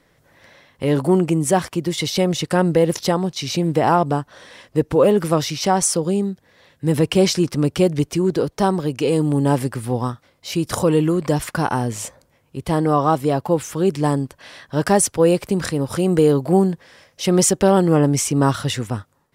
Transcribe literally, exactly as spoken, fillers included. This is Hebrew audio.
הארגון גנזך קידוש השם שקם ב-אלף תשע מאות שישים וארבע ופועל כבר שישה עשורים, מבקש להתמקד בתיעוד אותם רגעי אמונה וגבורה, שהתחוללו דווקא אז. איתנו הרב יעקב פרידלנד, רכז פרויקטים חינוכיים בארגון, שמספר לנו על המשימה החשובה.